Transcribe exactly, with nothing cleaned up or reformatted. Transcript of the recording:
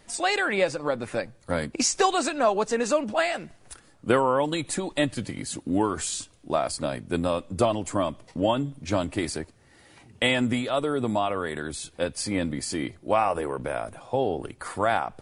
later and he hasn't read the thing. Right. He still doesn't know what's in his own plan. There are only two entities worse last night than uh, Donald Trump. One, John Kasich, and the other, the moderators at C N B C. Wow, they were bad. Holy crap.